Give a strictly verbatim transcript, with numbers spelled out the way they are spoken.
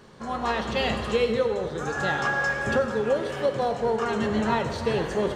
One last chance. Jay Hill rolls into town. Turns the worst football program in the United States.